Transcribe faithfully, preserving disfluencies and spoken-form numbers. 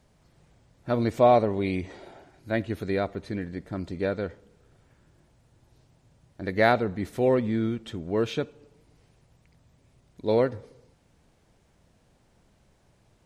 Heavenly Father, we thank you for the opportunity to come together and to gather before you to worship. Lord,